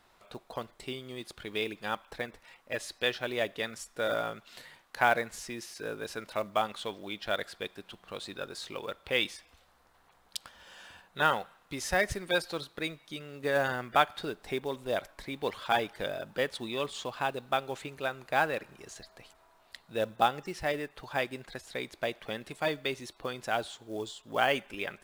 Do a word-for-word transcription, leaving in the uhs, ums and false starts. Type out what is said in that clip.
to continue its prevailing uptrend, especially against uh, currencies, uh, the central banks of which are expected to proceed at a slower pace. Now, besides investors bringing uh, back to the table their triple hike uh, bets, we also had a Bank of England gathering yesterday. The bank decided to hike interest rates by twenty-five basis points, as was widely anticipated.